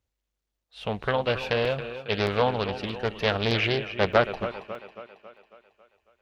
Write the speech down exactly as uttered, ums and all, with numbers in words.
Son plan d'affaires est de vendre des hélicoptères légers à bas coût.